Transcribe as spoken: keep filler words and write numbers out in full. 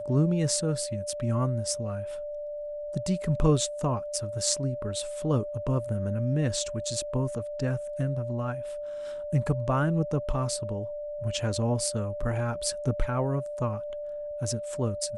gloomy associates beyond this life. The decomposed thoughts of the sleepers float above them in a mist which is both of death and of life, and combined with the possible, which has also, perhaps, the power of thought as it floats